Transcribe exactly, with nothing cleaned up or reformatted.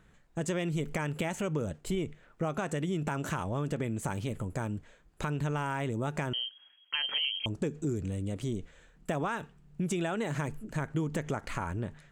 อาจจะเป็นเหตุการณ์แก๊สระเบิดที่เราก็อาจจะได้ยินตามข่าวว่ามันจะเป็นสาเหตุของการพังทลายหรือว่าการของตึกอื่นอะไรเงี้ยพี่แต่ว่าจริงๆแล้วเนี่ยหากหากดูจากหลักฐานน่ะ